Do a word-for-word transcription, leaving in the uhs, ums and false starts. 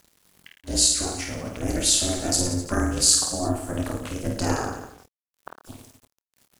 This structure would later serve as an Burness core for the completed dam.